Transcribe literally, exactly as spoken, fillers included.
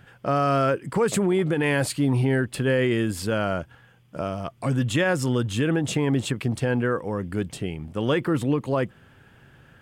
Uh, question we've been asking here today is, uh, uh, are the Jazz a legitimate championship contender or a good team? The Lakers look like